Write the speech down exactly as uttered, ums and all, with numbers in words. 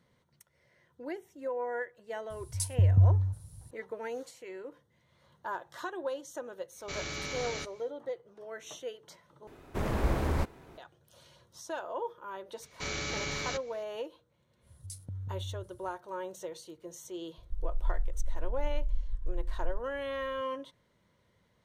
With your yellow tail, you're going to uh, cut away some of it so that the tail is a little bit more shaped. Yeah. So I'm just going to cut away. I showed the black lines there so you can see what part gets cut away. I'm going to cut around.